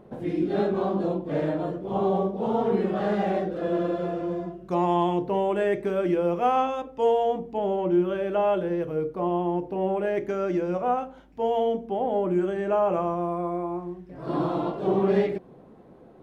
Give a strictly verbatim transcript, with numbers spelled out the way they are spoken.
Finement nos pères Pompon-Lurette. Quand on les cueillera, Pompon-Lurette-la l'air. Quand on les cueillera, Pompon-Lurette-la la. Quand on les